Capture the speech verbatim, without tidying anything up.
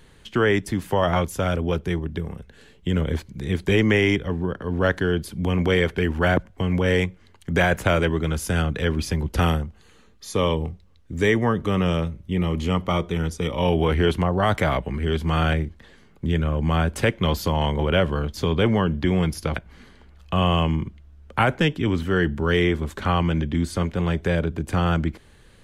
stray too far outside of what they were doing. You know, if if they made a, a records one way, if they rapped one way, that's how they were going to sound every single time. So they weren't going to, you know, jump out there and say, oh, well, here's my rock album. Here's my, you know, my techno song or whatever. So they weren't doing stuff. Um, I think it was very brave of Common to do something like that at the time because